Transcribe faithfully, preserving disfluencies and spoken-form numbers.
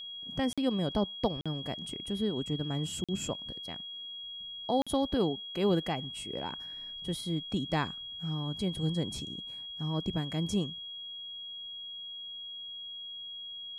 但是又没有到冻那种感觉，就是我觉得蛮舒爽的这样。欧洲对我给我的感觉啦，就是地大，然后建筑很整齐，然后地板干净，